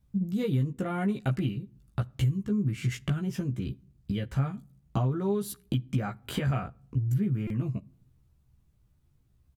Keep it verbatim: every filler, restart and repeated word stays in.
वाद्ययन्त्राणि अपि अत्यन्तं विशिष्टानि सन्ति, यथा औलोस् इत्याख्यः द्विवेणुः।